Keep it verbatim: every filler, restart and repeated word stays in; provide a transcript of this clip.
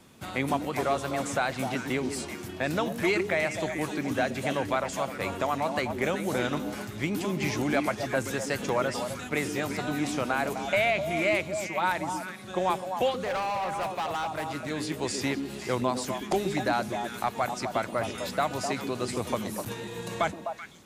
em uma poderosa mensagem de Deus. Não perca esta oportunidade de renovar a sua fé. Então anota aí, Grã-Murano, vinte e um de julho, a partir das dezessete horas, presença do missionário R R Soares, com a poderosa palavra de Deus, e você é o nosso convidado a participar com a gente, tá? Você e toda a sua família.